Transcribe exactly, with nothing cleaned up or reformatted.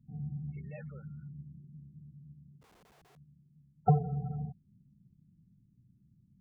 eleven.